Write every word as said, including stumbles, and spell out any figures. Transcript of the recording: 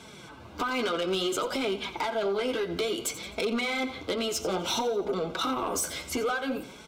Final, that means, okay, at a later date. Amen. That means on hold, on pause. See, a lot of